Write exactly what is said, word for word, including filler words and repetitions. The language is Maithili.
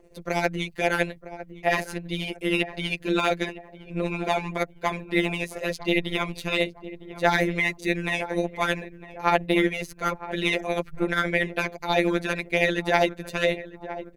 प्राधिकरण एस डी ए टीक लग नुंगंबक्कम टेनिस स्टेडियम छै, जाहि में चेन्नई ओपन आ डेविस कप प्ले ऑफ टूर्नामेंटक आयोजन कएल जाइत छै।